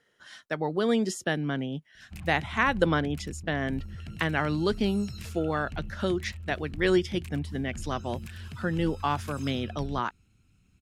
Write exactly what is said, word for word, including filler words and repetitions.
that were willing to spend money, that had the money to spend, and are looking for a coach that would really take them to the next level. Her new offer made a lot